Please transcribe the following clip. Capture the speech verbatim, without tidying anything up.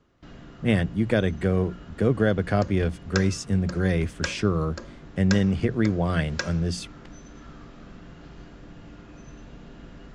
Man, you got to go go grab a copy of Grace in the Gray for sure, and then hit rewind on this